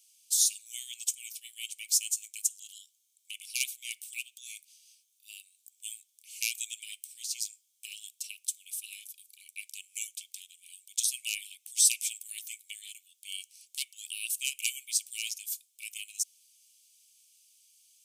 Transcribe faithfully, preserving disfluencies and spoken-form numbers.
somewhere in the twenty-three range makes sense. I think that's a little maybe high for me. I probably um, won't have them in my preseason ballot top twenty-five. I, I've done no deep dive on my own, but just in my like perception of where I think Mariota will be, probably off that. But I wouldn't be surprised if by the end of this.